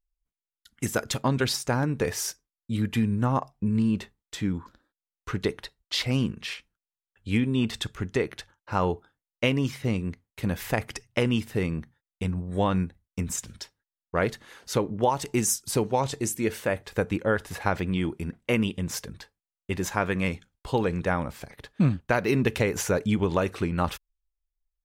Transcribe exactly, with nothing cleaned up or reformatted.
is that to understand this, you do not need to predict change. You need to predict how anything can affect anything in one instant, right? So what is so what is the effect that the Earth is having you in any instant? It is having a pulling down effect. Hmm. That indicates that you will likely not